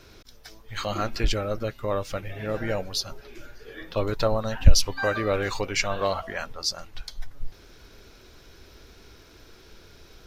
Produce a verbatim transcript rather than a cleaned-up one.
میخواهند تجارت و کارآفرینی را بیاموزند تا بتوانند کسب و کاری برای خودشان راه بیاندازند.